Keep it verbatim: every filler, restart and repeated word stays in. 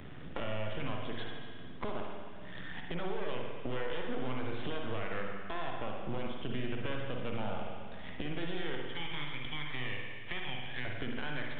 Uh, synopsis. Kova. In a world where everyone is a sled rider, Aapa wants to be the best of them all. In the year two thousand twenty-eight, Finland has been annexed